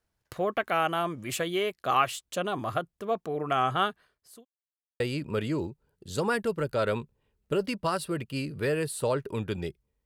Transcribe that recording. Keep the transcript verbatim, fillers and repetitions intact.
स्फोटकानां विषये काश्चन महत्त्वपूर्णाः सूचनाలు ఉన్నాయి మరియు జొమాటో ప్రకారం, ప్రతి పాస్వర్డ్కి వేరే సాల్ట్ ఉంటుంది.